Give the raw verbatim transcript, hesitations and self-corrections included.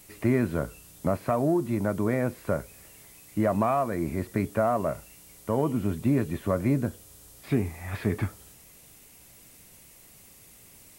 Tristeza, na saúde e na doença, e amá-la e respeitá-la todos os dias de sua vida? Sim, aceito.